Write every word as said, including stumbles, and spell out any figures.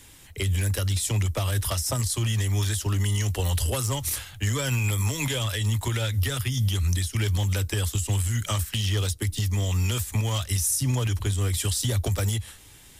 Et d'une interdiction de paraître à Sainte-Soline et Mauzé-sur-le-Mignon pendant trois ans. Johan Monga et Nicolas Garrigue des Soulèvements de la Terre se sont vus infliger respectivement neuf mois et six mois de prison avec sursis, accompagnés